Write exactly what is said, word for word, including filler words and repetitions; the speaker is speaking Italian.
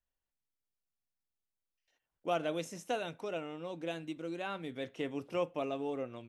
Guarda, quest'estate ancora non ho grandi programmi perché purtroppo al lavoro non